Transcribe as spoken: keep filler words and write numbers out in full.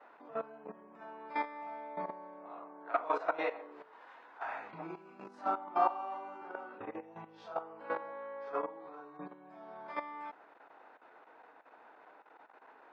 然后下面，爱你苍老的脸上的皱纹。